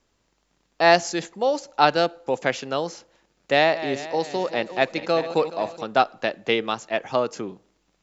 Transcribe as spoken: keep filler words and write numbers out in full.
As with most other professionals, there is also an ethical code of conduct that they must adhere to